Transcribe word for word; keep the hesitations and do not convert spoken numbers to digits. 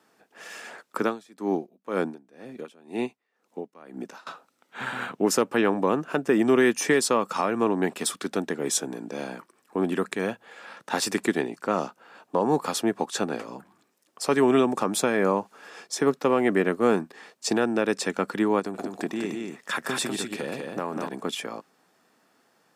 그 당시도 오빠였는데 여전히 오빠입니다. 오사팔영 번 한때 이 노래에 취해서 가을만 오면 계속 듣던 때가 있었는데 오늘 이렇게 다시 듣게 되니까 너무 가슴이 벅차네요. 서디 오늘 너무 감사해요. 새벽다방의 매력은 지난날에 제가 그리워하던 곡들이 가끔씩, 가끔씩 이렇게, 이렇게 나온다는 거죠.